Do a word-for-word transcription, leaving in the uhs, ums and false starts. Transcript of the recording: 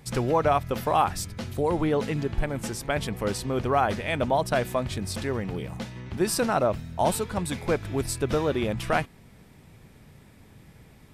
to ward off the frost, four-wheel independent suspension for a smooth ride, and a multi-function steering wheel. This Sonata also comes equipped with stability and traction